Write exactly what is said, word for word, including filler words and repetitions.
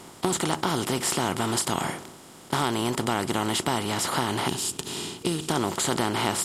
Hon skulle aldrig slarva med Star. Han är inte bara Granersbergas stjärnhäst, utan också den häst